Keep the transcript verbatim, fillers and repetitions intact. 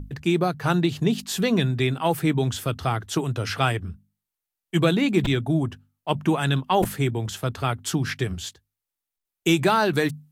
Der Arbeitgeber kann dich nicht zwingen, den Aufhebungsvertrag zu unterschreiben. Überlege dir gut, ob du einem Aufhebungsvertrag zustimmst. Egal welche